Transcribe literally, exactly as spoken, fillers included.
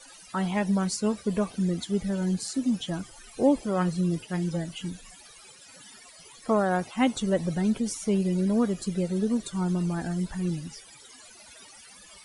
I have myself the documents with her own signature authorizing the transaction, for I've had to let the bankers see them in order to get a little time on my own payments.